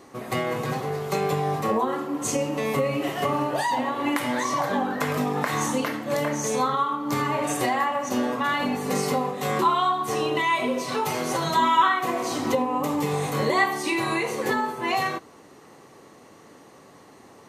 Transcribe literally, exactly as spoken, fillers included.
One, two, three, four, tell me that you love me. Sleepless, long nights, that is what my youth is for. All teenage hopes alive at your door, left you with nothing.